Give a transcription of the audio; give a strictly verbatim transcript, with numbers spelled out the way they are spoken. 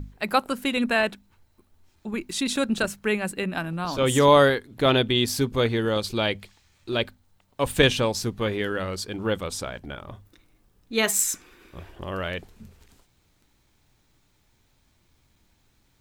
I got the feeling that we she shouldn't just bring us in unannounced. So you're gonna be superheroes, like like official superheroes in Riverside now? Yes. Oh, all right.